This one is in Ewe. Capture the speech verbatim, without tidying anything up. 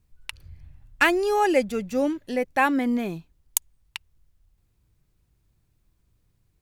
Anyiwo le dzodzom le tame nɛ.